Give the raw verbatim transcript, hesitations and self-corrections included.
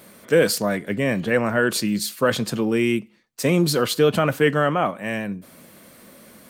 this. Like, again, Jalen Hurts, he's fresh into the league. Teams are still trying to figure him out. And